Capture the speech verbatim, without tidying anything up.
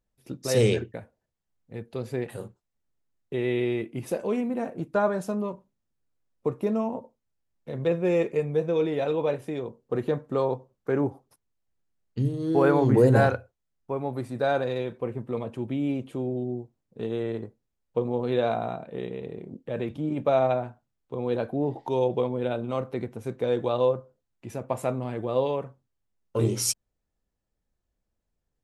playa Sí, cerca. Entonces, claro. eh, y sa- oye, mira, y estaba pensando, ¿por qué no, en vez de, en vez de Bolivia, algo parecido? Por ejemplo, Perú. Podemos Mm, buena. visitar, podemos visitar, eh, por ejemplo, Machu Picchu, eh, podemos ir a eh, Arequipa, podemos ir a Cusco, podemos ir al norte que está cerca de Ecuador, quizás pasarnos a Ecuador. Oye, ¿Qué? sí,